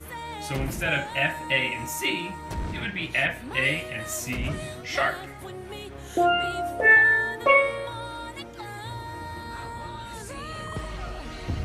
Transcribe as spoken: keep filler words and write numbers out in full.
So instead of F, A, and C, it would be F, A, and C sharp.